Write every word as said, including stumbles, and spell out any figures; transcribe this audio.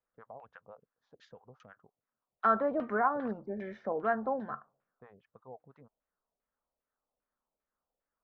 就把我整个手都拴住。啊，对，就不让你就是手乱动嘛。对，不给我固定。